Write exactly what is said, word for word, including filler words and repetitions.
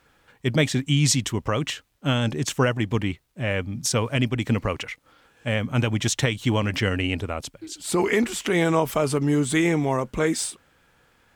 It makes it easy to approach, and it's for everybody, um, so anybody can approach it. Um, and then we just take you on a journey into that space. So interesting enough, as a museum or a place